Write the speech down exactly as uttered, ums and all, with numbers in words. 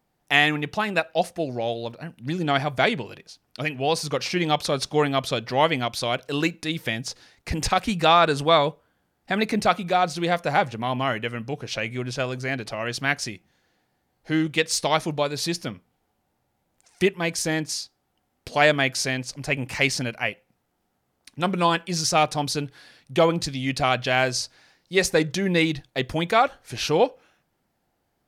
And when you're playing that off-ball role, I don't really know how valuable it is. I think Wallace has got shooting upside, scoring upside, driving upside, elite defense, Kentucky guard as well. How many Kentucky guards do we have to have? Jamal Murray, Devin Booker, Shai Gilgeous-Alexander, Tyrese Maxey, who gets stifled by the system. Fit makes sense. Player makes sense. I'm taking Kaysen at eight. Number nine, Isaiah Thompson, going to the Utah Jazz. Yes, they do need a point guard, for sure.